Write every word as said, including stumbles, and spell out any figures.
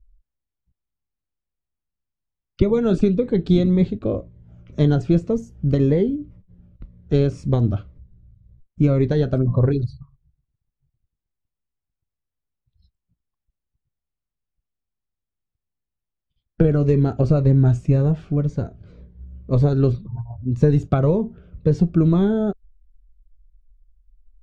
Qué bueno, siento que aquí en México, en las fiestas de ley, es banda. Y ahorita ya también corridos. Pero, dema- o sea, demasiada fuerza. O sea, los se disparó. Peso Pluma